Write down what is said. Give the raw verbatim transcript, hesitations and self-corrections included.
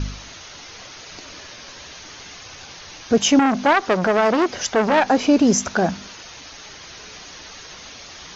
Почему папа говорит, что я аферистка?